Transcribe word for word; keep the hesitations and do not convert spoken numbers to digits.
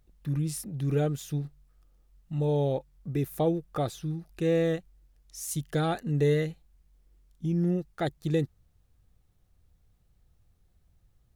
turis duram su mo befau kasu ke sika nde inu kacilen.